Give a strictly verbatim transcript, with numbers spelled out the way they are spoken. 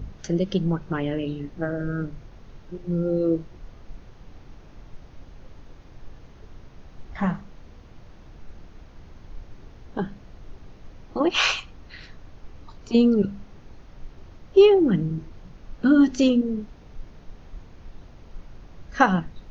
ฉันจะกินหมดไหมอะไรอย่างเงี้ยเออเออค่ะอ่ะโอ้ยจริงพี่เหมือนเออจริงค่ะ